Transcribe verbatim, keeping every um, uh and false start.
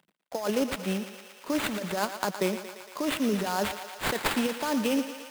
college ਦੀ ਖੁਸ਼ਮਜ਼ਾ ਅਤੇ ਖੁਸ਼ਮਿਜ਼ਾਜ ਸ਼ਖਸੀਅਤਾਂ ਗਿਣ